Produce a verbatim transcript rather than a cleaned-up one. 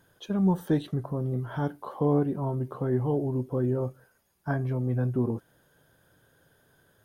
چرا ما فکر میکنیم هر کاری آمریکایی‌ها و اروپایی‌ها انجام میدن درسته؟